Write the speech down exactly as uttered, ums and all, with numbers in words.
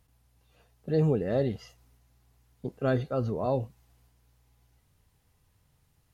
Três mulheres? em traje casual?